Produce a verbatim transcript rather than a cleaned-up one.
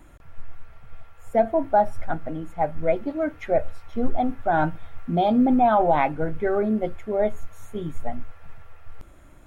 Several bus companies have regular trips to and from Manmanawarg during the tourist season.